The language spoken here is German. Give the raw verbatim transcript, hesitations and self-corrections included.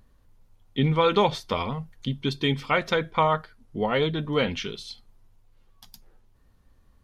In Valdosta gibt es den Freizeitpark Wild Adventures.